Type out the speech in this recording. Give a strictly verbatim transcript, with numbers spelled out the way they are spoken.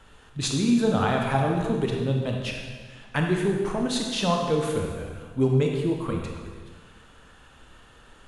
Miss Lees and I have had a little bit of an adventure, and if you'll promise it shan't go further, we'll make you acquainted with it.